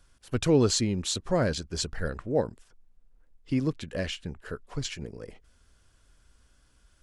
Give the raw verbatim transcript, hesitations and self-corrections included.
Spatola seemed surprised at this apparent warmth. He looked at Ashton-Kirk questioningly.